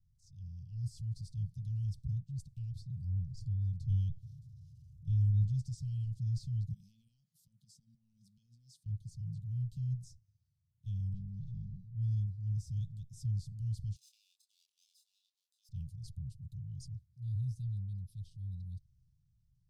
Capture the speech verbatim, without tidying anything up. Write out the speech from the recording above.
uh, all sorts of stuff. The guy has put just absolute heart and soul into it. And he just decided after this year he's going to hang it up, focus a little more on his business, focus on his grandkids. And I uh, really want to say, send a very special done for the sportsbook racing. Yeah, he's definitely been a fixture out of the race.